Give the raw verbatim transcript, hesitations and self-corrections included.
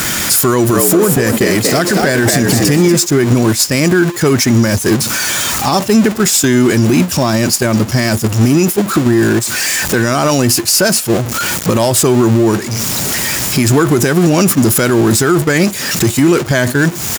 For over four decades, Doctor Patterson continues to ignore standard coaching methods, opting to pursue and lead clients down the path of meaningful careers that are not only successful, but also rewarding. He's worked with everyone from the Federal Reserve Bank to Hewlett Packard,